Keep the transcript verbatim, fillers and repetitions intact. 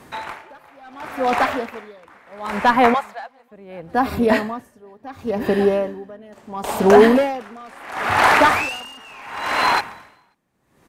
تحيا مصر وتحيا فريال. طبعا تحيا مصر قبل فريال. تحيا مصر وتحيا فريال وبنات مصر وولاد مصر. تحيا